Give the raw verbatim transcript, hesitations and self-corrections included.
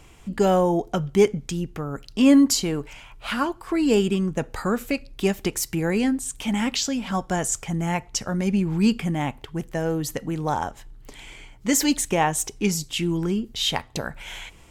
go a bit deeper into how creating the perfect gift experience can actually help us connect or maybe reconnect with those that we love. This week's guest is Julie Schechter.